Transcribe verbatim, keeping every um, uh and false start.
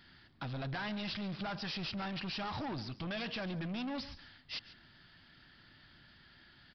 אבל עדיין יש לי אינפלציה של שניים שלושה אחוז, זאת אומרת שאני במינוס